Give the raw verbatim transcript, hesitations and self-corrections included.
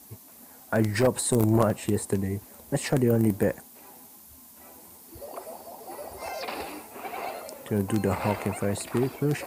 I dropped so much yesterday. Let's try the only bet. Gonna do the Hawk and Fire Spirit push.